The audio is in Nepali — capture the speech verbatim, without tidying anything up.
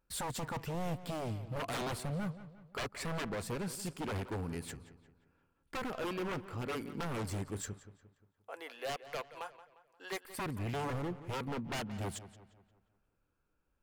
सोचेको थिएँ कि म अहिलेसम्म कक्षामा बसेर सिकिरहेको हुनेछु, तर अहिले म घरैमा अल्झिएको छु अनि ल्यापटपमा लेक्चर भिडियोहरू हेर्न बाध्य छु।